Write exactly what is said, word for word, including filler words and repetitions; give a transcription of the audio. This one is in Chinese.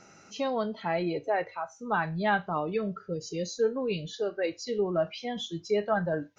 天文台也在塔斯马尼亚岛用可携式录影设备记录了偏食阶段的